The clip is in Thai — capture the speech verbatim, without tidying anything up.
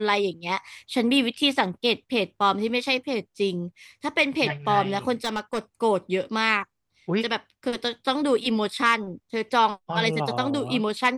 อะไรอย่างเงี้ยฉันมีวิธีสังเกตเพจปลอมที่ไม่ใช่เพจจริงถ้าเป็นเพจยังไงปลอมนะคนจะมากดโกรธเยอะมากอุ๊ยจะแบบคือต้องต้องดูอิโมชันเธอจองอะไรอ๋อเหรอเธอจะต้องดูอิโมชัน